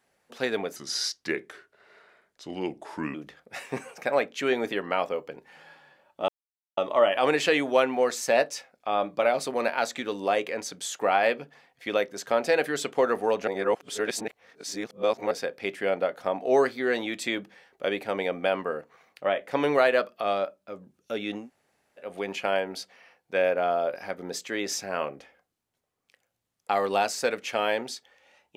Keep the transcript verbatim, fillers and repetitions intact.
Play them with a stick. It's a little crude. It's kind of like chewing with your mouth open. Um, all right, I'm going to show you one more set, um, but I also want to ask you to like and subscribe if you like this content. If you're a supporter of World Drawing, welcome us at patreon dot com or here on YouTube by becoming a member. All right, coming right up, uh, a, a unique set of wind chimes that uh, have a mysterious sound. Our last set of chimes